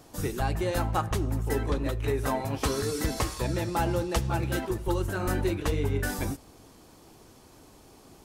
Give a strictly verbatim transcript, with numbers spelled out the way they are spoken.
C'est la guerre partout, faut connaître les enjeux. Le système est malhonnête, malgré tout faut s'intégrer.